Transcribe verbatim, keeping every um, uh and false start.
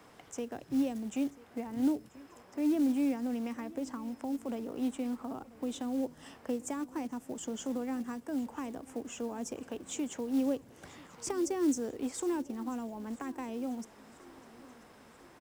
这个叶霉菌原露。这个叶霉菌原露里面还有非常丰富的有益菌和微生物，可以加快它腐熟速度，让它更快的腐熟，而且可以去除异味。像这样子塑料瓶的话呢，我们大概用